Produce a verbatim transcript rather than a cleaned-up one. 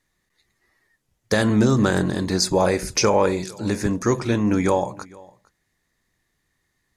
Dan Millman and his wife, Joy, live in Brooklyn, New York.